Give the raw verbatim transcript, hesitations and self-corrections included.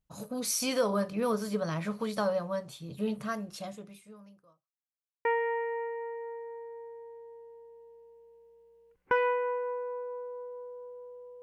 呼吸的问题，因为我自己本来是呼吸道有点问题，因为它你潜水必须用那个。